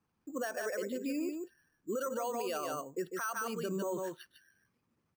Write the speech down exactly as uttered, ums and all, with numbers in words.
people that I've ever interviewed, Little Romeo is probably the most